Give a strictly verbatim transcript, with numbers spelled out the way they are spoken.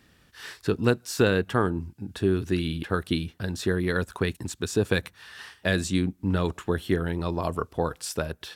So let's uh, turn to the Turkey and Syria earthquake in specific. As you note, we're hearing a lot of reports that